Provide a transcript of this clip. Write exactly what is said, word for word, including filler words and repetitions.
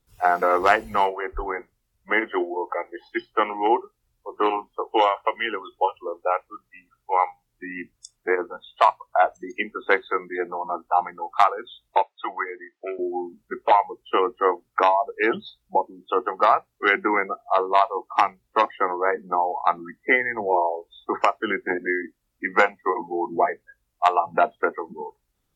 And uh, right now we're doing major work on the Siston Road. For those who are familiar with Butler, that would be from the, there's a stop at the intersection there known as Domino College up to where the old, the former Church of God is, Butler Church of God. We're doing a lot of construction right now on retaining walls to facilitate the eventual road widening along that stretch of road.